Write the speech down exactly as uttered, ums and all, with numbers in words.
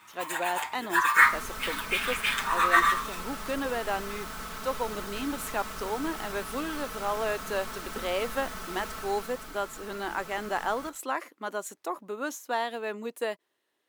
graduaat en onze professor Tom Kippes. En we gaan zeggen, hoe kunnen wij dat nu toch ondernemerschap tonen? En wij voelden vooral uit de bedrijven met COVID dat hun agenda elders lag, maar dat ze toch bewust waren, wij moeten